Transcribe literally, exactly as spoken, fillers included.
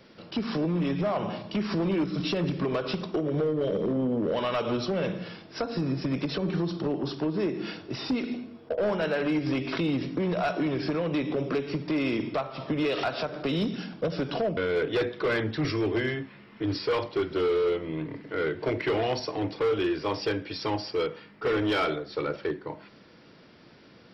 qui fournit les armes, qui fournit le soutien diplomatique au moment où on, où on en a besoin. Ça, c'est des questions qu'il faut se poser. Si on analyse les crises une à une selon des complexités particulières à chaque pays, on se trompe. Euh, il y a quand même toujours eu une sorte de euh, concurrence entre les anciennes puissances coloniales sur l'Afrique.